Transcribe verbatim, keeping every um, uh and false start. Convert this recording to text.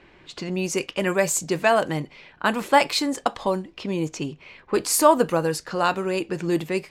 to the music in Arrested Development, and Reflections upon Community, which saw the brothers collaborate with Ludwig